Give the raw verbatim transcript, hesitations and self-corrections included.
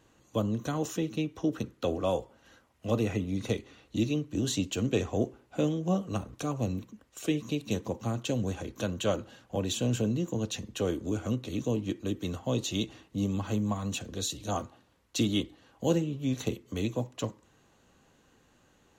運交飛機鋪平道路。我哋係預期已經表示準備好向烏克蘭交運飛機嘅國家將會係跟進。我哋相信呢個嘅程序會喺幾個月裏邊開始，而唔係漫長嘅時間。自然，我哋預期美國作